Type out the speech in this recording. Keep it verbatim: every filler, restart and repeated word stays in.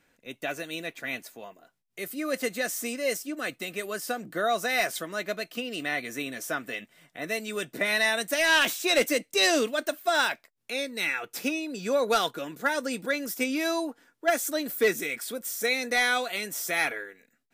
It doesn't mean a transformer. If you were to just see this, you might think it was some girl's ass from like a bikini magazine or something. And then you would pan out and say, ah, shit, it's a dude, what the fuck? And now, Team You're Welcome proudly brings to you Wrestling Physics with Sandow and Saturn.